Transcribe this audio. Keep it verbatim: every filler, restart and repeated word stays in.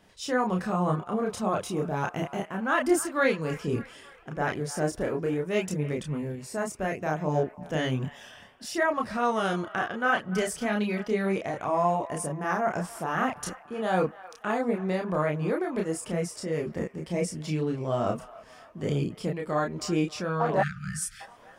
Cheryl McCollum, I want to talk to you about, and, and I'm not disagreeing with you, about your suspect will be your victim, your victim will be your suspect, that whole thing. Cheryl McCollum, I'm not discounting your theory at all. As a matter of fact, you know, I remember, and you remember this case too, the, the case of Julie Love, the kindergarten teacher. Oh, that was